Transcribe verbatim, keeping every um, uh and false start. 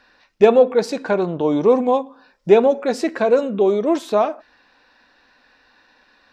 Demokrasi karın doyurur mu? Demokrasi karın doyurursa